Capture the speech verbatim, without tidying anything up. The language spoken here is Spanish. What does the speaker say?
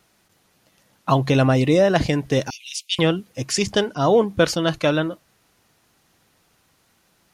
Aunque la mayoría de la gente habla español, existen aún personas que hablan otros idiomas.